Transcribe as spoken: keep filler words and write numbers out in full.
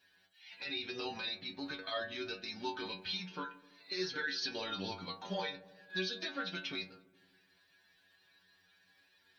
And even though many people could argue that the look of a peatfort is very similar to the look of a coin, there's a difference between them.